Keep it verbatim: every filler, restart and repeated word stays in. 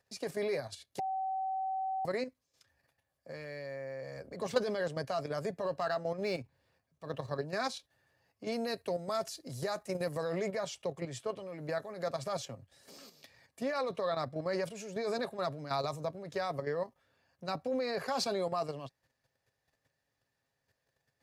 και φιλίας. Και βρει ε, είκοσι πέντε μέρες μετά, δηλαδή προπαραμονή πρωτοχρονιάς, είναι το μάτς για την Ευρωλίγκα στο κλειστό των Ολυμπιακών Εγκαταστάσεων. Τι άλλο τώρα να πούμε, για αυτούς τους δύο δεν έχουμε να πούμε άλλα, θα τα πούμε και αύριο. Να πούμε, χάσαν οι ομάδες μας.